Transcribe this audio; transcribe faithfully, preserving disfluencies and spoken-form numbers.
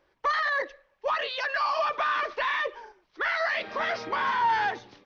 Bert, what do you know about that? Merry Christmas!